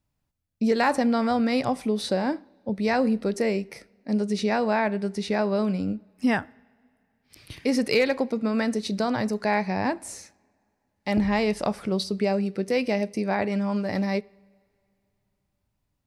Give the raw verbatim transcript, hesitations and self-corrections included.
je laat hem dan wel mee aflossen op jouw hypotheek. En dat is jouw waarde, dat is jouw woning. Ja. Is het eerlijk op het moment dat je dan uit elkaar gaat en hij heeft afgelost op jouw hypotheek, jij hebt die waarde in handen en hij